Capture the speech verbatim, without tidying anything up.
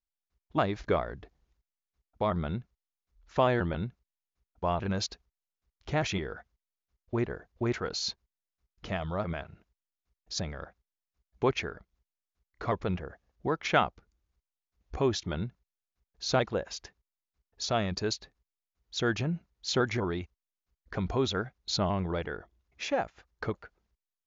lifeguard, barman, fireman, botanist, cashier, waiter, waitress, cameraman, singer, butcher, carpenter, workshop, postman, cyclist, scientist, surgeon, surgery, composer, songwriter, chef, cook,